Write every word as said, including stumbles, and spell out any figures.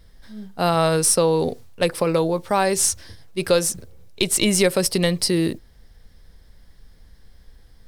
Mm. Uh, so like for lower price, because it's easier for students to